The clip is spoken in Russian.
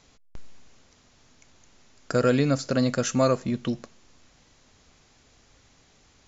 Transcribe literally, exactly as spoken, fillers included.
каролина в стране кошмаров ютуб